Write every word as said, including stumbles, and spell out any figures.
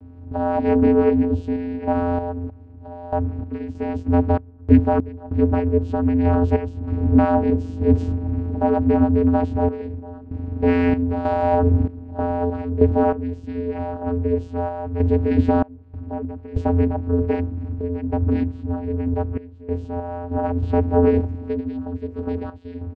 Education